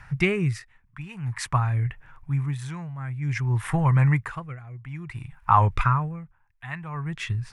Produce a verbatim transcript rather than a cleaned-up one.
Days being expired, we resume our usual form and recover our beauty, our power, and our riches.